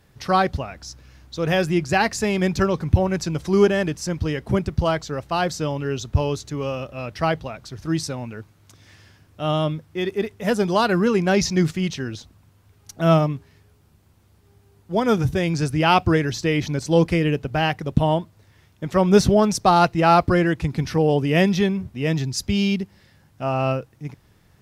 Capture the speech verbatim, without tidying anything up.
triplex. So it has the exact same internal components in the fluid end. It's simply a quintuplex or a five-cylinder as opposed to a, a triplex or three-cylinder. Um, it, it has a lot of really nice new features. Um, one of the things is the operator station that's located at the back of the pump. And from this one spot, the operator can control the engine, the engine speed. Uh,